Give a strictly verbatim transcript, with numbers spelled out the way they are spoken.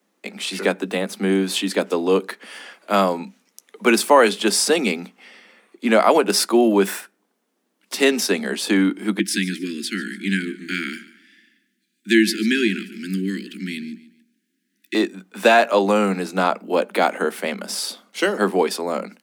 She's sure. got the dance moves. She's got the look. Um, but as far as just singing, you know, I went to school with ten singers who who could sing as well as her. You know, uh, there's a million of them in the world. I mean, it that alone is not what got her famous. Sure. Her voice alone.